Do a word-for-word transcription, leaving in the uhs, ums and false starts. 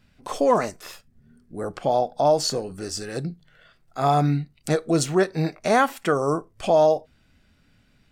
Corinth, where Paul also visited. Um, it was written after Paul